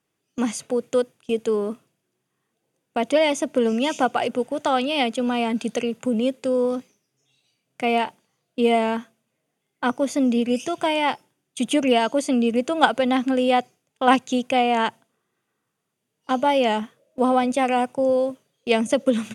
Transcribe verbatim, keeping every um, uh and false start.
Mas Putut gitu. Padahal ya sebelumnya bapak ibuku taunya ya cuma yang di Tribun itu. Kayak ya aku sendiri tuh kayak jujur ya aku sendiri tuh nggak pernah ngelihat lagi kayak apa ya wawancaraku yang sebelum